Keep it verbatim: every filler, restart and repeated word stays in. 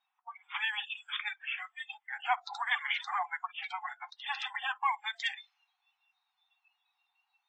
приведите следующего митинга. Я в двух время шкурал на прочитал об этом. Если бы я был на месте,